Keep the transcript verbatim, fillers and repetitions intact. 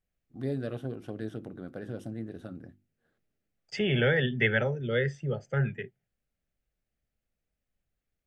Voy a indagar sobre, sobre eso porque me parece bastante interesante. Sí, lo es, de verdad lo es y bastante.